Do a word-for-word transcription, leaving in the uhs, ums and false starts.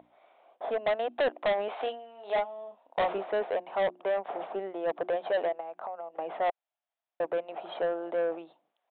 He monitored promising young officers and helped them fulfill their potential, and I count on myself a beneficiary.